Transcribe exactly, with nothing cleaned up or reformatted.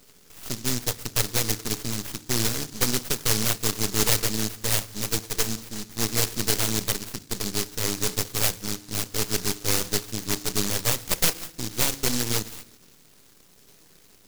Sublinka przetargowej, który komunikuję, będę czekał na to, żeby Rada Miejska Nowej Kierownicy Niewielki Bewanie bardzo szybko będzie chciał zebrać radnych na to, żeby te decyzje podejmować. A tak, za to mówiąc,